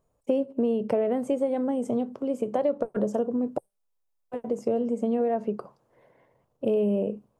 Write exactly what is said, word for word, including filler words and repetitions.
Sí, mi carrera en sí se llama diseño publicitario, pero es algo muy parecido al diseño gráfico. Eh,